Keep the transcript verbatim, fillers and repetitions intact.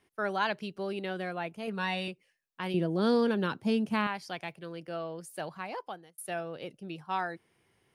for a lot of people, you know, they're like, hey, my, I need a loan. I'm not paying cash. Like I can only go so high up on this. So it can be hard